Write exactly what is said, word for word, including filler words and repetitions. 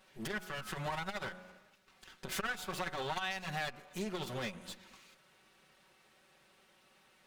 different from one another. The first was like a lion and had eagle's wings.